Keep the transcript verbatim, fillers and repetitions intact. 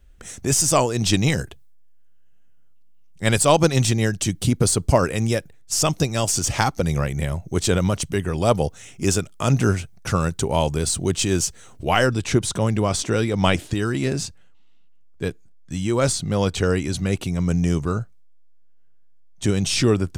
This is all engineered. And it's all been engineered to keep us apart. And yet something else is happening right now, which at a much bigger level is an undercurrent to all this, which is, why are the troops going to Australia? My theory is that the U S military is making a maneuver to ensure that